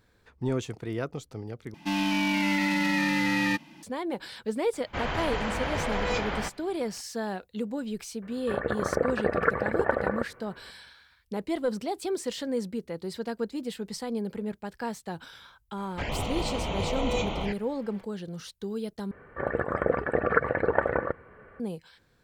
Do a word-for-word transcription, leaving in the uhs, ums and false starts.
Мне очень приятно, что меня пригласили. С нами, вы знаете, такая интересная вот эта вот история с любовью к себе и с кожей как таковой, потому что на первый взгляд тема совершенно избитая. То есть вот так вот видишь в описании, например, подкаста а, «Встреча с врачом-дерматовенерологом кожи». Ну что я там...